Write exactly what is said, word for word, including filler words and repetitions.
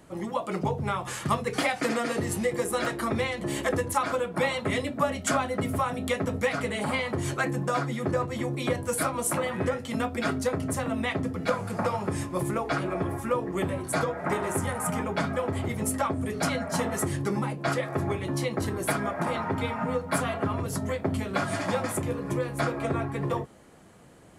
You up in the boat now. I'm the captain, none of these niggas under command. At the top of the band, anybody try to defy me, get the back of their hand. Like the W W E at the SummerSlam, dunking up in the junkie, tell them act up a donka-dong. My flow killer, my flow relates, dope dealers, young skiller, we don't even stop for the chinchillas. The mic jack with the chinchillas, in my pen game real tight, I'm a script killer. Young skiller dreads looking like a dope.